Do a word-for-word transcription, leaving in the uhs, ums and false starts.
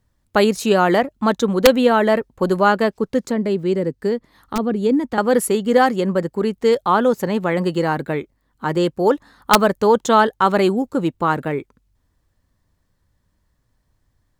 பயிற்சியாளர் மற்றும் உதவியாளர் பொதுவாக குத்துச்சண்டை வீரருக்கு அவர் என்ன தவறு செய்கிறார் என்பது குறித்து ஆலோசனை வழங்குகிறார்கள், அதே போல் அவர் தோற்றால் அவரை ஊக்குவிப்பார்கள்.